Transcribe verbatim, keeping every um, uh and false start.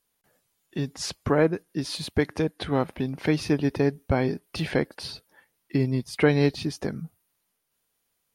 Its spread is suspected to have been facilitated by defects in its drainage system.